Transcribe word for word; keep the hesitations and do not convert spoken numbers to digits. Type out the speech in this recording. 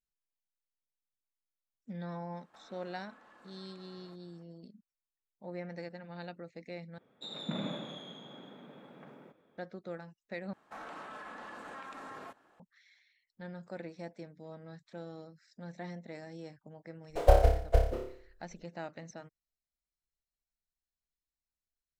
No sola y obviamente que tenemos a la profe que es nuestra tutora, pero no nos corrige a tiempo nuestros, nuestras entregas y es como que muy difícil esa parte. Así que estaba pensando,